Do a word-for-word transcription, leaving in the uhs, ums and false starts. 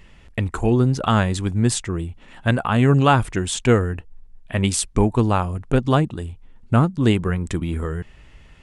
And Colan's eyes with mystery and iron laughter stirred, and he spoke aloud, but lightly, not laboring to be heard.